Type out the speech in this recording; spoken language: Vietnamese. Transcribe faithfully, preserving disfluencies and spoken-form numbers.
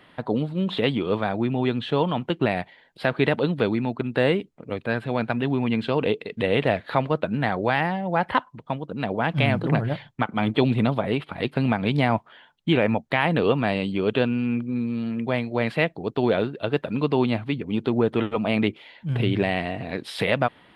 cũng sẽ dựa vào quy mô dân số không, tức là sau khi đáp ứng về quy mô kinh tế rồi ta sẽ quan tâm đến quy mô dân số, để để là không có tỉnh nào quá quá thấp, không có tỉnh nào quá Ừ, cao, tức đúng là rồi đó. mặt bằng chung thì nó phải phải cân bằng với nhau. Với lại một cái nữa mà dựa trên ừm, quan quan sát của tôi ở ở cái tỉnh của tôi nha, ví dụ như tôi quê tôi Long An đi, Ừ, thì là sẽ bao